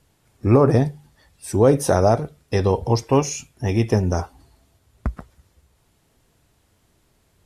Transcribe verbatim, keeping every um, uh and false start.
Lore zuhaitz-adar edo hostoz egiten da.